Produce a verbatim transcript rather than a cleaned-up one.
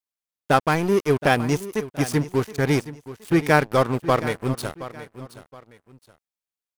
तपाईले एउटा निश्चित किसिमको शरीर स्वीकार गर्नुपर्ने हुन्छ।